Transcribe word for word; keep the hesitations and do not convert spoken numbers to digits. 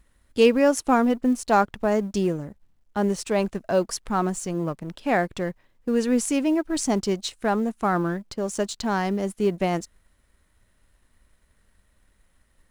Gabriel's farm had been stocked by a dealer, on the strength of Oak's promising look and character, who was receiving a percentage from the farmer till such time as the advance